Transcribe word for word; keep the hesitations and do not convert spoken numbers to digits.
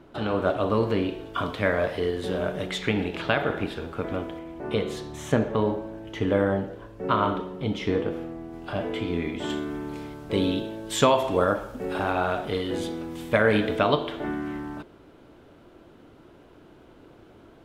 To know that although the Altera is an extremely clever piece of equipment, it's simple to learn and intuitive uh, to use. The software uh, is very developed.